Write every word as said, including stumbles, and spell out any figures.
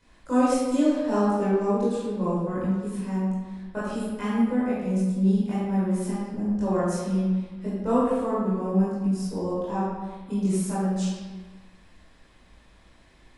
Coy still held the loaded revolver in his hand, but his anger against me and my resentment towards him had both for the moment been swallowed up in this sudden change.